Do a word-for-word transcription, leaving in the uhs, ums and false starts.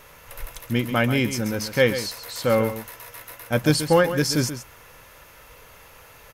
meet my needs in this case. So at this point, this is